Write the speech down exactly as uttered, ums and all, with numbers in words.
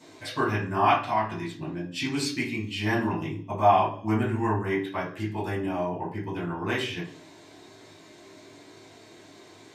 expert had not talked to these women. She was speaking generally about women who were raped by people they know or people they're in a relationship